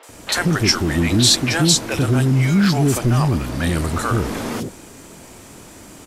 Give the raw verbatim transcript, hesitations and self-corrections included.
Temperature readings suggest that an unusual phenomenon may have occurred.